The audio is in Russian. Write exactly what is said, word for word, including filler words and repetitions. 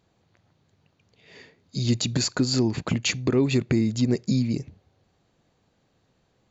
я тебе сказал включи браузер перейди на иви